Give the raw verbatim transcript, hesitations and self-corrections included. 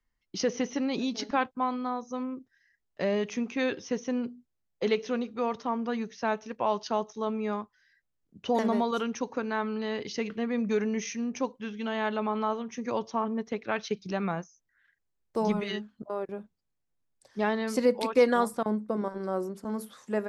İşte sesini iyi çıkartman lazım. Ee, çünkü sesin elektronik bir ortamda yükseltilip alçaltılamıyor. Evet. Tonlamaların çok önemli. İşte ne bileyim görünüşünü çok düzgün ayarlaman lazım. Çünkü o sahne tekrar çekilemez gibi. Doğru. Doğru. Yani İşte o repliklerini açıdan. asla unutmaman lazım. Sana sufle